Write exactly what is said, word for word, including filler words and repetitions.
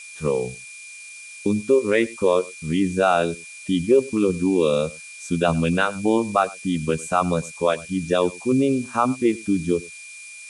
Pro. Untuk rekod, Rizal, tiga puluh dua, sudah menabur bakti bersama skuad hijau kuning hampir tujuh